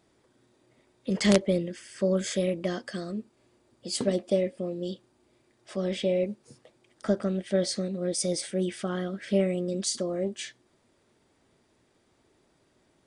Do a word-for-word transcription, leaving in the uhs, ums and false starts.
and type in fullshared dot com. It's right there for me. Fullshared. Click on the first one where it says free file sharing and storage.